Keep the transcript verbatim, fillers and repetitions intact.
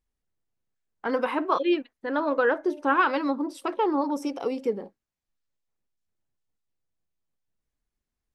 انا بحبه قوي بس انا ما جربتش بصراحه اعمله، ما كنتش فاكره ان هو بسيط قوي كده.